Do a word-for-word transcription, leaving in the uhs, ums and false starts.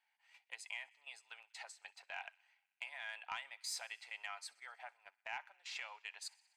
as Anthony is a living testament to that. And I am excited to announce we are having him back on the show to discuss